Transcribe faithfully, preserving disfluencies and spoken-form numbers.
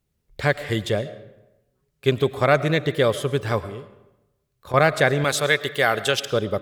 ଠିକ୍‌ଠାକ୍ ହେଇଯାଏ, କିନ୍ତୁ ଖରାଦିନେ ଟିକେ ଅସୁବିଧା ହୁଏ, ଖରା ଚାରି ମାସରେ ଟିକେ ଆଡ଼ଜଷ୍ଟ କରିବାକୁ